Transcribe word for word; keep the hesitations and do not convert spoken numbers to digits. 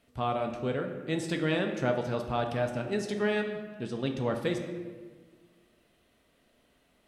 Pod on Twitter, Instagram, Travel Tales Podcast on Instagram. There's a link to our Facebook.